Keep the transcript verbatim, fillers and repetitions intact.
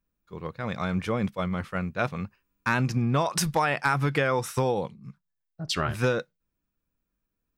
Caldwell Kelly. I am joined by my friend Devon, and not by Abigail Thorne. That's right. The